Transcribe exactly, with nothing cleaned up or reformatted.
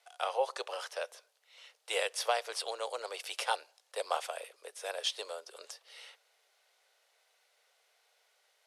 hochgebracht hat, der zweifelsohne unheimlich viel kann, der Maffay, mit seiner Stimme und, und